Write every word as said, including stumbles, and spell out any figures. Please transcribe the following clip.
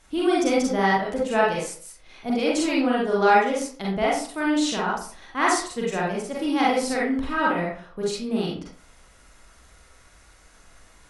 He went into that of the druggist's, and entering one of the largest and best furnished shops, asked the druggist if he had a certain powder which he named.